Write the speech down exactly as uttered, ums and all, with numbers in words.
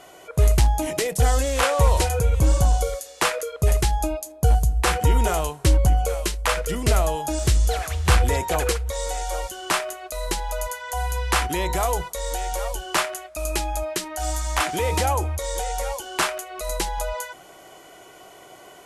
then turn it up. You know, you know, let go, let go, let go.